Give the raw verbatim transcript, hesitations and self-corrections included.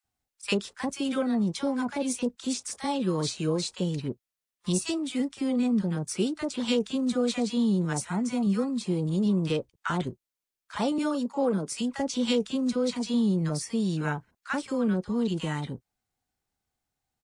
赤褐色の二丁がかり石器質タイルを使用している。にせんじゅうきゅうねんどのいちにち平均乗車人員はさんぜんよんじゅうににんである。開業以降のいちにち平均乗車人員の推移は下表の通りである。